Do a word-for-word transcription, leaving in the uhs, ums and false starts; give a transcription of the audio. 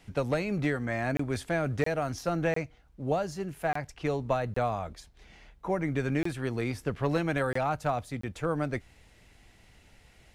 The Lame Deer man who was found dead on Sunday was in fact killed by dogs. According to the news release, the preliminary autopsy determined the